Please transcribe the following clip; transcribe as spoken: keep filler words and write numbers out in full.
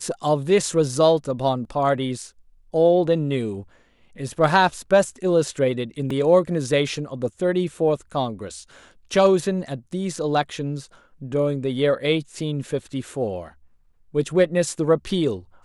of this result upon parties, old and new, is perhaps best illustrated in the organization of the thirty-fourth Congress, chosen at these elections during the year eighteen fifty-four, which witnessed the repeal